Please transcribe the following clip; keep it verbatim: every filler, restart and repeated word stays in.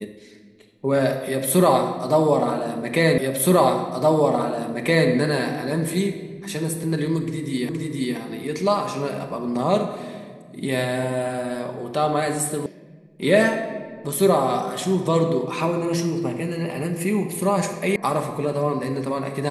هو يا بسرعة أدور على مكان يا بسرعة أدور على مكان إن أنا أنام فيه عشان أستنى اليوم الجديد الجديد يعني يطلع عشان أبقى بالنهار، يا وطبعا معايا إزازة الم- يا بسرعة أشوف برضو أحاول إن أنا أشوف مكان أنا أنام فيه، وبسرعة أشوف أي أعرف كلها طبعا، لأن طبعا أكيد